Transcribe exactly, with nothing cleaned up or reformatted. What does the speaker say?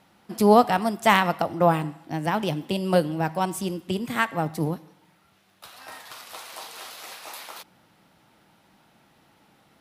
Chúa, cảm ơn cha và cộng đoàn Giáo điểm Tin Mừng, và con xin tín thác vào Chúa.